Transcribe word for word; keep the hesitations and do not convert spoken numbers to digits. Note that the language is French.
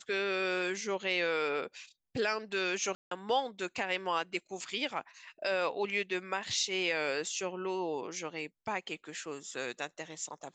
que j'aurais euh, plein de, j'aurais un monde carrément à découvrir. Euh, au lieu de marcher euh, sur l'eau, j'aurais pas quelque chose euh, d'intéressant à